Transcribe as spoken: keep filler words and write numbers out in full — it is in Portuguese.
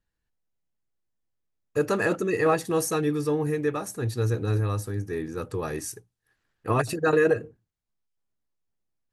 Eu também, eu também, eu acho que nossos amigos vão render bastante nas, nas relações deles atuais. Eu acho que a galera.